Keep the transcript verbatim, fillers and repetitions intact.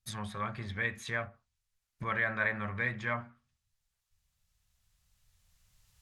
sono stato anche in Svezia, vorrei andare in Norvegia.